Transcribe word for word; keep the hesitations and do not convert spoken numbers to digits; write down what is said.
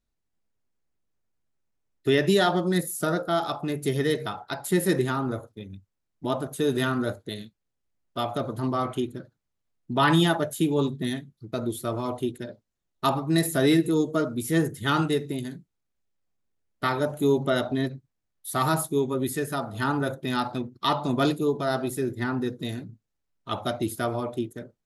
तो यदि आप अपने सर का, अपने चेहरे का अच्छे से ध्यान रखते हैं, बहुत अच्छे से ध्यान रखते हैं, तो आपका प्रथम भाव ठीक है। वाणी आप अच्छी बोलते हैं, आपका दूसरा भाव ठीक है। आप अपने शरीर के ऊपर विशेष ध्यान देते हैं, ताकत के ऊपर, अपने साहस के ऊपर विशेष आप ध्यान रखते हैं, आत्म आत्मबल के ऊपर आप विशेष ध्यान देते हैं, आपका तीसरा भाव ठीक है।